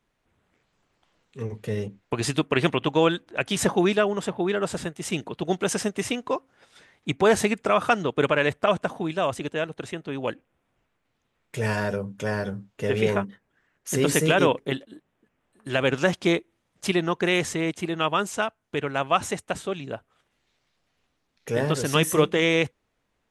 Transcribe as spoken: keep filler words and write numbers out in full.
Ok. Porque si tú, por ejemplo, tú, co- aquí se jubila, uno se jubila a los sesenta y cinco. Tú cumples sesenta y cinco y puedes seguir trabajando, pero para el Estado estás jubilado, así que te dan los trescientos igual. Claro, claro, qué ¿Te fijas? bien. Sí, Entonces, sí, y claro, el- la verdad es que Chile no crece, Chile no avanza, pero la base está sólida. claro, Entonces no sí, hay sí. protestas,